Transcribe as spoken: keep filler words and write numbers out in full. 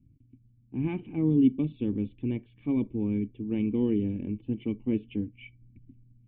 A half-hourly bus service connects Kalapoy to Rangiora and Central Christchurch.